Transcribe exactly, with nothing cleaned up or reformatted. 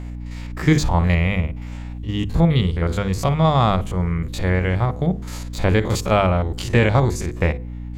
그 전에 이 톰이 여전히 썸머와 좀 재회를 하고 잘 될 것이다 라고 기대를 하고 있을 때